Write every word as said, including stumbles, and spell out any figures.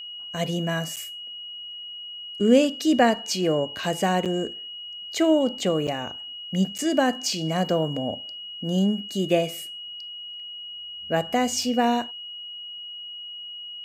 あります。植木鉢を飾る蝶々やミツバチなども人気です。私は